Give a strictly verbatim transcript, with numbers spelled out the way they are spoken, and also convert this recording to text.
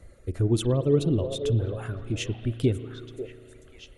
Baker was rather at a loss to know how he should begin.